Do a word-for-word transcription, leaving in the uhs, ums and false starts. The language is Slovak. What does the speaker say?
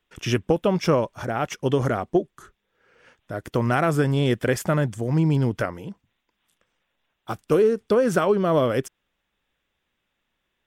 Čiže po tom, čo hráč odohrá puk, tak to narazenie je trestané dvomi minútami. A to je, to je zaujímavá vec.